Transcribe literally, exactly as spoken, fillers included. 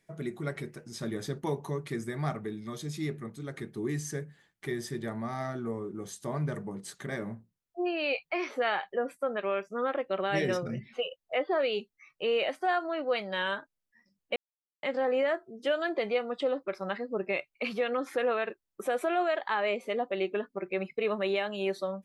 película que t- salió hace poco, que es de Marvel, no sé si de pronto es la que tuviste, que se llama lo- Los Thunderbolts, creo. Sí, esa, los Thunderbolts, no me recordaba el Esa. nombre. Sí, esa vi. Eh, estaba muy buena. En realidad, yo no entendía mucho los personajes porque yo no suelo ver, o sea, suelo ver a veces las películas porque mis primos me llevan y ellos son